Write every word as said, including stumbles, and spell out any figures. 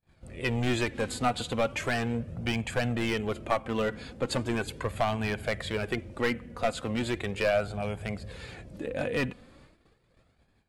in music that's not just about trend, being trendy and what's popular, but something that profoundly affects you. And I think great classical music and jazz and other things, it